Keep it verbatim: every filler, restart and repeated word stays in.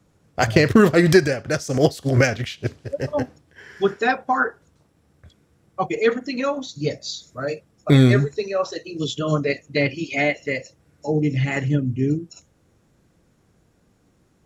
I can't prove how you did that, but that's some old school magic shit. Well, with that part, okay, everything else, yes, right? Like mm. Everything else that he was doing that, that he had, that Odin had him do,